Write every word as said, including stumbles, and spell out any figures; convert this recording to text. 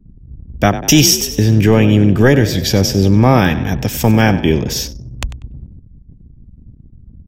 Baptiste is enjoying even greater success as a mime at the Funambulist.